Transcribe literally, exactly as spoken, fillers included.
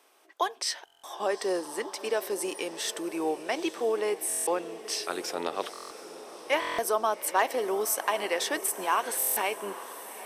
Und heute sind wieder für Sie im Studio Mandy Politz und Alexander Hart. Ja, der Sommer zweifellos eine der schönsten Jahreszeiten.